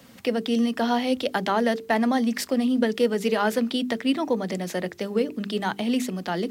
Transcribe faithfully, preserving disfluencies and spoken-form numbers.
के वकील ने कहा है कि अदालत पैनामा लीक्स को नहीं बल्कि वजीर आजम की तकरीरों को मद्देनजर रखते हुए उनकी नाअहली से मुताल्लिक